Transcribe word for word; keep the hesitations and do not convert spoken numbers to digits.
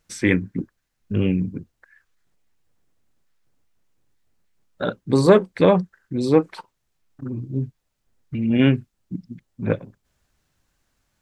الصين. مم. آه، بالظبط اه. بالظبط. مم. مم. لا.